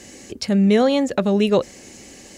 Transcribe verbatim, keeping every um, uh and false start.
to millions of illegal